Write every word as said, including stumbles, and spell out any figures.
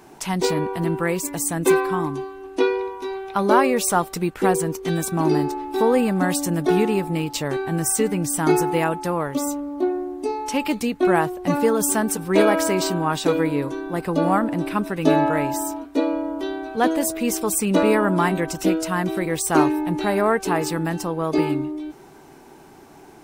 tension and embrace a sense of calm. Allow yourself to be present in this moment, fully immersed in the beauty of nature and the soothing sounds of the outdoors. Take a deep breath and feel a sense of relaxation wash over you, like a warm and comforting embrace. Let this peaceful scene be a reminder to take time for yourself and prioritize your mental well-being.